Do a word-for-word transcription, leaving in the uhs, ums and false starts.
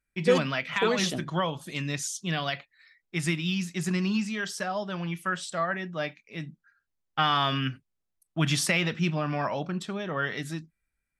you doing? Like, how portion. is the growth in this? You know, like, is it easy? Is it an easier sell than when you first started? Like, it, um, would you say that people are more open to it, or is it